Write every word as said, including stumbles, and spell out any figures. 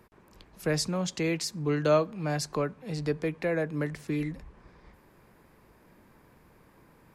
Fresno State's Bulldog mascot is depicted at midfield.